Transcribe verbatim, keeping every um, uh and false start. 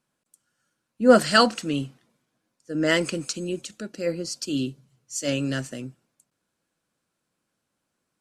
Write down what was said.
"You have helped me." The man continued to prepare his tea, saying nothing.